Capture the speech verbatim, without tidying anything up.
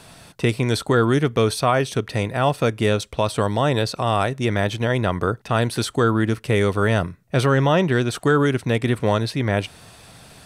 Taking the square root of both sides to obtain alpha gives plus or minus I, the imaginary number, times the square root of k over m. As a reminder, the square root of negative one is the imaginary